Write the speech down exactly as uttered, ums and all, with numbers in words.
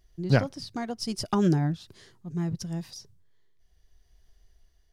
Dus ja. dat is, maar dat is iets anders, wat mij betreft.